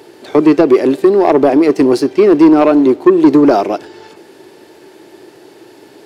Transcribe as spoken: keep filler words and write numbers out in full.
تحدد ب ألف وأربعمائة وستين دينارا لكل دولار.